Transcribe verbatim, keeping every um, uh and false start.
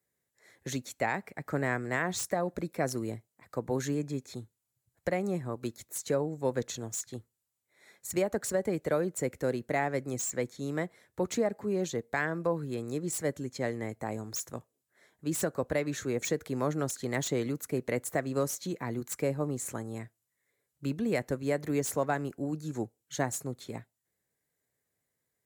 Žiť tak, ako nám náš stav prikazuje, ako Božie deti. Pre neho byť cťou vo večnosti. Sviatok Svätej Trojice, ktorý práve dnes svetíme, počiarkuje, že Pán Boh je nevysvetliteľné tajomstvo. Vysoko prevyšuje všetky možnosti našej ľudskej predstavivosti a ľudského myslenia. Biblia to vyjadruje slovami údivu, žasnutia.